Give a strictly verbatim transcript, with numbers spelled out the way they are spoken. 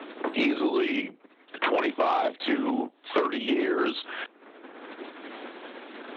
easily twenty-five to thirty years.